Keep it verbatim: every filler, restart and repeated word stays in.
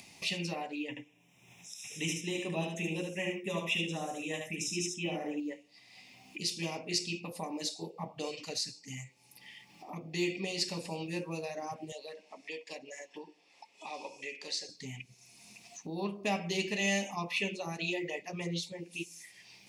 Options आ रही है, display के बाद फिंगरप्रिंट के ऑप्शंस आ रही है, फेसेस की आ रही है। इसमें आप इसकी परफॉर्मेंस को अप डाउन कर सकते हैं। अपडेट में इसका फर्मवेयर वगैरह आपने अगर अपडेट करना है तो आप अपडेट कर सकते हैं। फोर्थ पे आप देख रहे हैं ऑप्शंस आ रही है डाटा मैनेजमेंट की।